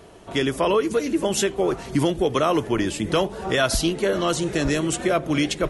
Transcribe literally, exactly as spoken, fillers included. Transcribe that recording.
que ele falou e, eles vão, ser, e vão cobrá-lo por isso. Então, é assim que nós entendemos que a política